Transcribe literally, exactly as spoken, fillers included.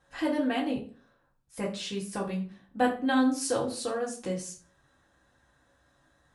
"Had a many," said she, sobbing, "but none so sore as this."